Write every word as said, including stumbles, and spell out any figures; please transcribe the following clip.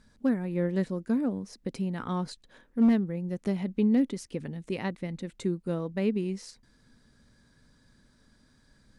"Where are your little girls?" Bettina asked, remembering that there had been notice given of the advent of two girl babies.